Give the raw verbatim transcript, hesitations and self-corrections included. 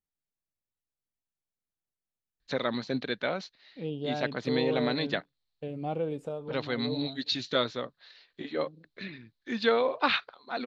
Cerramos entre todos Y y ya, y sacó así medio tú, la mano y el, ya. el más realizado, Pero bueno, fue muy luego. chistoso. Y yo, y yo, ah,